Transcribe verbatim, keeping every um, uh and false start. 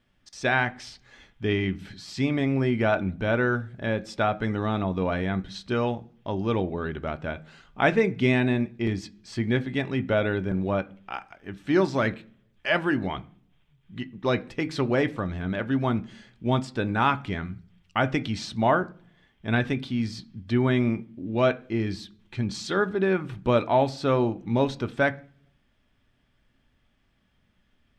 sacks. They've seemingly gotten better at stopping the run, although I am still a little worried about that. I think Gannon is significantly better than what uh, it feels like everyone like takes away from him. Everyone wants to knock him. I think he's smart, and I think he's doing what is conservative but also most effective